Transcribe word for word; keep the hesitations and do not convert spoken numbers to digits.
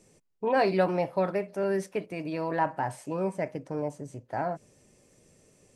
No, y lo mejor de todo es que te dio la paciencia que tú necesitabas.